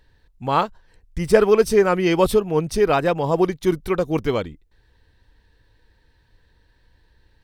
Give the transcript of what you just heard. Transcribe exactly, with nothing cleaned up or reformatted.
মা, টিচার বলেছেন আমি এ বছর মঞ্চে রাজা মহাবলীর চরিত্রটা করতে পারি।